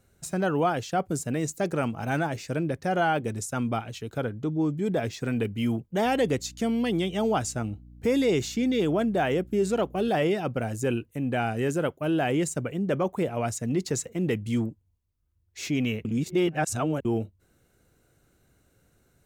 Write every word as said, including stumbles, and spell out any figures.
sanarwa a shafinsa na Instagram a ranar ashirin da tara ga Disamba a shekarar dubu biyu da ashirin da biyu. Ɗaya daga cikin manyan 'yan wasan, Pele shi ne wanda ya fi zura ƙwallaye a Brazil, inda ya zura ƙwallaye saba'in da bakwai a wasanni casa'in da biyu. Shi ne Luis da Samuel.